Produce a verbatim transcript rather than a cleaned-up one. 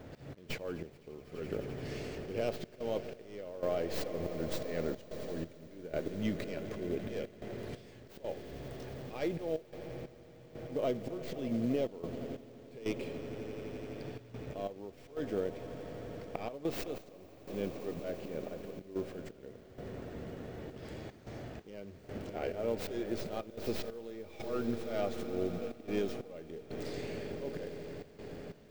in charging for a refrigerant. You have to come up to A R I seven hundred standards before you can do that, and you can't prove it yet. So I don't, I virtually never take a refrigerant out of a system and then put it back in. I put a new refrigerant in. And I, I don't say it's not necessarily a hard and fast rule, but it is what I do. Okay.